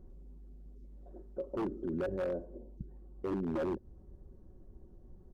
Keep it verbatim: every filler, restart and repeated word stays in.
فقلت لها إن